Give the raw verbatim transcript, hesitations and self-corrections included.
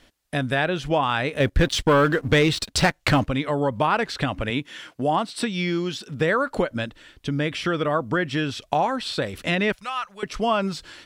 And that is why a Pittsburgh-based tech company, a robotics company, wants to use their equipment to make sure that our bridges are safe. And if not, which ones